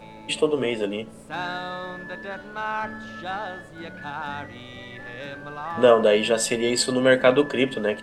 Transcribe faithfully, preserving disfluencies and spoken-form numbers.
todo mês ali. Não, daí já seria isso no mercado cripto, né?